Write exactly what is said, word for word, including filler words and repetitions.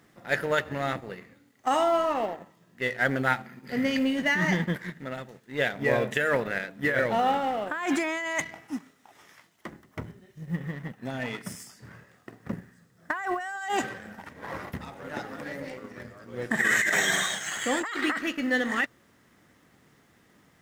I collect Monopoly. Oh. Yeah, I'm not. And they knew that? Monopoly. Yeah, yeah. Well, Gerald had. Yeah. Gerald oh. Had. Hi, Janet. Nice. Hi, Willie. Don't be taking none of my